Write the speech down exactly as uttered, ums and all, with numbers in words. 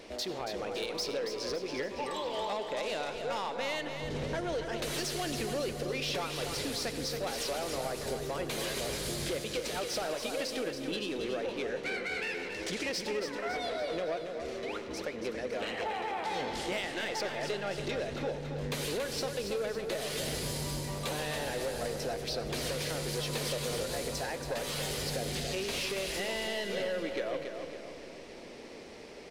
too high on my game. So there he is. He's over here. Okay, uh, oh man, I really, I, this one you can really three-shot in like two seconds flat, so I don't know why I couldn't find him. But yeah, if he gets outside, like, you can just do it immediately right here. You can just do it, you know what? Let's see if I can get that guy. Yeah, nice, okay, I didn't know I could do that, cool. You learn something new every day. And I went right into that for some reason. I was trying to position myself for another egg attack, but just got to be patient, and there we go.